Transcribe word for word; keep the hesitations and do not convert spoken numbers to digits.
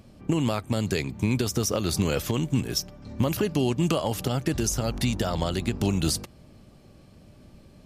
Nun mag man denken, dass das alles nur erfunden ist. Manfred Boden beauftragte deshalb die damalige Bundes